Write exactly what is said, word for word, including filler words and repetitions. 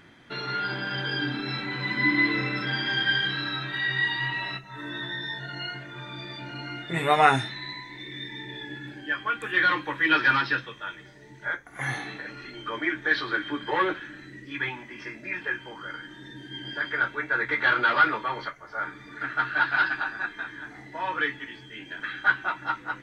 Mi mamá. ¿Y a cuánto llegaron por fin las ganancias totales? ¿Eh? cinco mil pesos del fútbol y veintiséis mil del póker. Saquen la cuenta de qué carnaval nos vamos a pasar. Pobre Cristina.